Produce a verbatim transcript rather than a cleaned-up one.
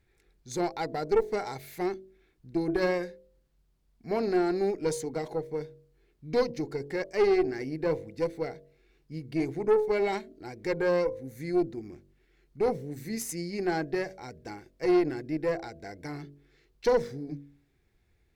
zɔ agbadroƒe afã do ɖe mɔnanu le sogakɔƒe, do dzokeke eye nàyi ɖe ʋudzeƒea. Yi ge ʋuɖoƒe la nàge ɖe ʋuviwo dome. Ɖo ʋuvi si yina ɖe adã eye nàɖi ɖe adã gã. Tsɔ ʋu